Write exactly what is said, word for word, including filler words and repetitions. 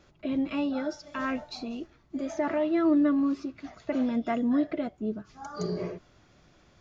En ellos, Archie desarrolla una música experimental muy creativa.